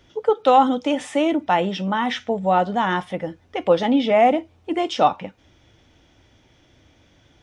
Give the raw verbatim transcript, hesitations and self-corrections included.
o que o torna o terceiro país mais povoado da África, depois da Nigéria e da Etiópia.